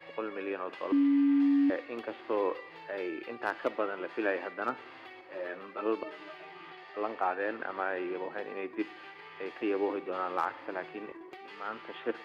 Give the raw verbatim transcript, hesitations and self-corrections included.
boqol milyan oo dollar inkastoo ay inta ka badan la filay haddana dalal lan qaadeen ama ay waxaan inay dib ay ka yaboohi doonaan lacagta laakiin maanta shir